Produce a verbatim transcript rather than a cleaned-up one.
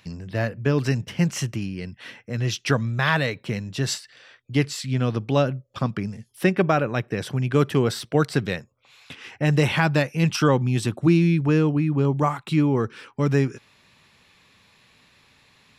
that builds intensity and, and is dramatic and just gets, you know, the blood pumping. Think about it like this. When you go to a sports event and they have that intro music, we will, we will rock you, or, or they,